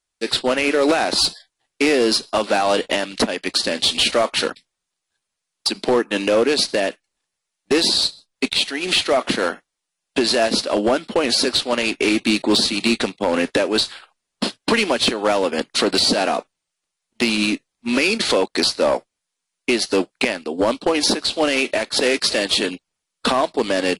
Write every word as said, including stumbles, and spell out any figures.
six one eight or less is a valid M-type extension structure. It's important to notice that this extreme structure possessed a one point six one eight A B equals C D component that was pretty much irrelevant for the setup. The main focus, though, is the again the one point six one eight X A extension complemented